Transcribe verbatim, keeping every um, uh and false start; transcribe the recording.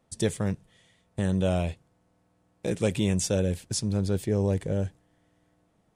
different. And uh, it, like Ian said, I, sometimes I feel like a